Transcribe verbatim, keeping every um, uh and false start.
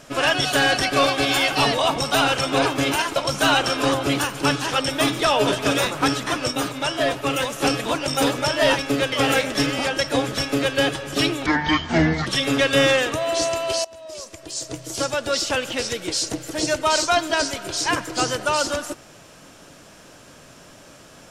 فراني شادي كوني الله دار موتي دار موتي حنشغل ميو حنشغل مخملة فرنسا تقول مخملة جنجل جنجل كو جنجل جنجل جنجل سبادو شالكه بگی سنگ باربندم بگی تازه دادو